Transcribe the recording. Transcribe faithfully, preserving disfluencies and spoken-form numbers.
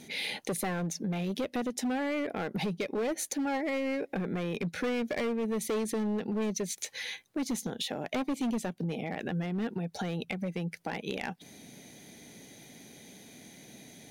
The sounds may get better tomorrow, or it may get worse tomorrow, or it may improve over the season. We're just, we're just not sure. Everything is up in the air at the moment. We're playing everything by ear.